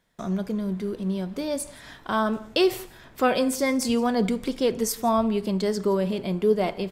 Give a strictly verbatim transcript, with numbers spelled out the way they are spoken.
I'm not going to do any of this. Um, if, for instance, you want to duplicate this form, you can just go ahead and do that. If